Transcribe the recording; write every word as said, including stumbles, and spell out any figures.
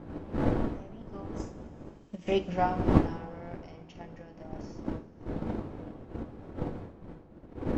There we go. Vikram, Nara and Chandra Das.